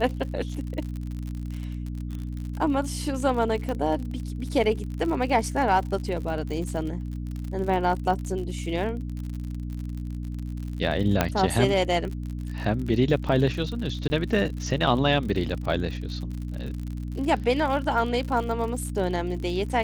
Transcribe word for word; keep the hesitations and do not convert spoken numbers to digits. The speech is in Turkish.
herhalde. Ama şu zamana kadar bir, bir kere gittim ama gerçekten rahatlatıyor bu arada insanı. Yani ben rahatlattığını düşünüyorum. Ya illaki Tavsiye hem, ederim. Hem biriyle paylaşıyorsun, üstüne bir de seni anlayan biriyle paylaşıyorsun. Evet. Ya beni orada anlayıp anlamaması da önemli değil. Yeter